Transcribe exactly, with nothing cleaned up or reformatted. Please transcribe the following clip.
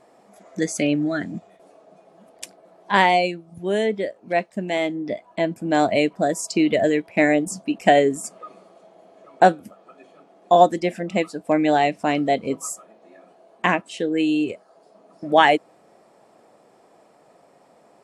the same one. I would recommend Enfamil A plus two to other parents because of all the different types of formula. I find that it's actually wide